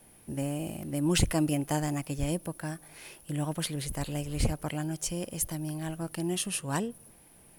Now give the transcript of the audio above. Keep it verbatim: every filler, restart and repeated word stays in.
de, de música ambientada en aquella época, y luego pues el visitar la iglesia por la noche es también algo que no es usual.